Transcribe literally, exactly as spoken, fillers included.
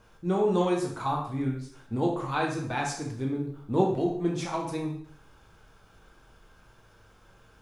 No noise of cart wheels, no cries of basket women, no boatmen shouting,